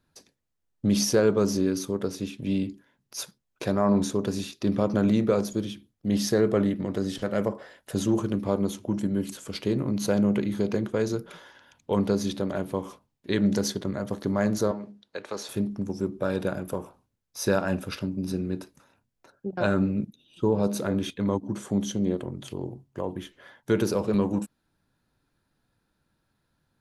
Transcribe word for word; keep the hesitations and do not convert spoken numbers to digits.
mich selber sehe, so dass ich wie, z- keine Ahnung, so, dass ich den Partner liebe, als würde ich mich selber lieben und dass ich halt einfach versuche, den Partner so gut wie möglich zu verstehen und seine oder ihre Denkweise und dass ich dann einfach eben, dass wir dann einfach gemeinsam etwas finden, wo wir beide einfach sehr einverstanden sind mit. Ja. Ähm, so hat es eigentlich immer gut funktioniert und so, glaube ich, wird es auch immer gut